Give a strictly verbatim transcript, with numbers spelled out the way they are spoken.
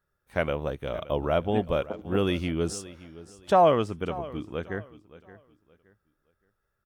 kind of like a, a rebel, but really he was T'Challa was a bit of a bootlicker.